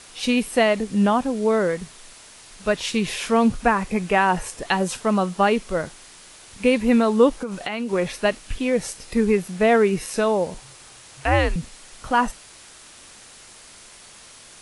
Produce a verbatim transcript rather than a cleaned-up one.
She said not a word, but she shrunk back aghast as from a viper, gave him a look of anguish that pierced to his very soul, and clasped